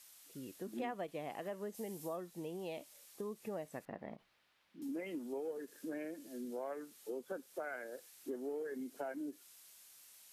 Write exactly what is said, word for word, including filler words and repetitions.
थी, तो क्या वजह है? अगर वो इसमें इन्वॉल्व नहीं है तो वो क्यों ऐसा कर रहे हैं? नहीं, वो इसमें इन्वॉल्व हो सकता है कि वो इंसानी